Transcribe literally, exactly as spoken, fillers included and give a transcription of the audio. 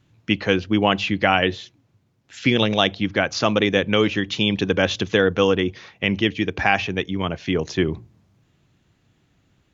because we want you guys feeling like you've got somebody that knows your team to the best of their ability and gives you the passion that you want to feel too.